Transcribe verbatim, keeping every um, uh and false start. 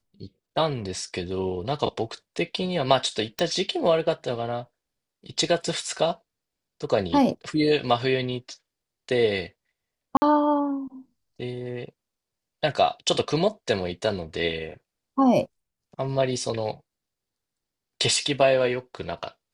行ったんですけど、なんか僕的には、まあちょっと行った時期も悪かったのかな。いちがつふつかとかに、はい。冬、真冬に行って、ああ、で、なんかちょっと曇ってもいたので、はい。あんまりその景色映えは良くなかった。